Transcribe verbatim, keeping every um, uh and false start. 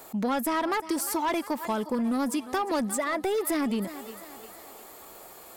बजारमा त्यो सडेको फलको नजिक त म जाँदै जाँदिन।